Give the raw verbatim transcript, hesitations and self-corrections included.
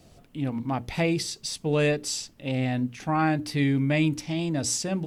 you know, my pace splits and trying to maintain a semblance